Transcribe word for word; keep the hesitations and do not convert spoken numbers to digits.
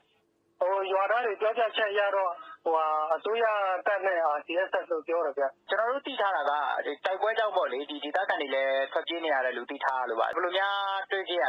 ဟိုရွာသားတွေပြောပြချက်ရတော့ဟိုအစိုးရတက်နဲ့ C S S လို့ပြောတယ်ဗျကျွန်တော်တို့သိထားတာကဒီတိုက်ပွဲကြောင့်ပေါ့လေဒီဒေသခံတွေလည်းထွက်ပြေးနေရတယ်လို့သိထားလို့ပါဘယ်လိုများတွေ့ကြရ